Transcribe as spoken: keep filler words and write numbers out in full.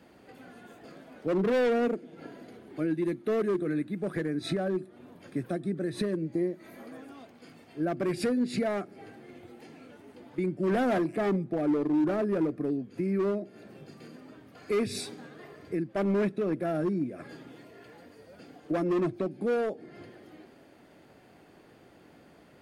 Con Robert, con el directorio y con el equipo gerencial que está aquí presente, la presencia vinculada al campo, a lo rural y a lo productivo, es el pan nuestro de cada día. Cuando nos tocó